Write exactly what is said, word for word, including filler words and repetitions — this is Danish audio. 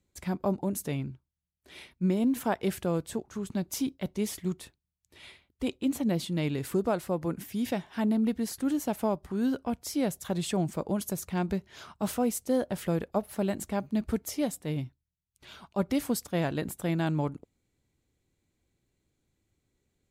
kamp om onsdagen. Men fra efteråret to tusind og ti er det slut. Det internationale fodboldforbund FIFA har nemlig besluttet sig for at bryde årtiers tradition for onsdagskampe og for i stedet at fløjte op for landskampene på tirsdage. Og det frustrerer landstræneren Morten